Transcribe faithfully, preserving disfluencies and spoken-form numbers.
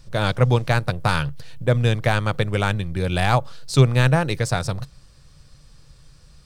กระบวนการต่างๆดำเนินการมาเป็นเวลาหนึ่งเดือนแล้วส่วนงานด้านเอกสารสำคัญ